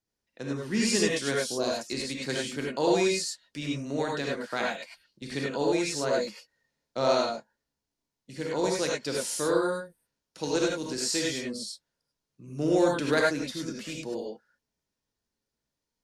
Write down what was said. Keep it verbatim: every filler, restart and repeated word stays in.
And the reason it drifts left is because you can always be more democratic. You can always, like, uh, you can always, like, defer political decisions more directly to the people